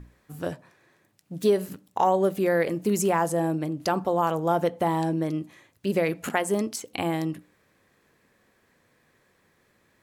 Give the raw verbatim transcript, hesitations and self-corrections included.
give all of your enthusiasm and dump a lot of love at them and be very present and